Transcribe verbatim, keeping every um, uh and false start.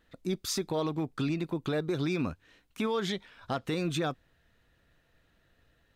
e psicólogo clínico Kleber Lima, que hoje atende a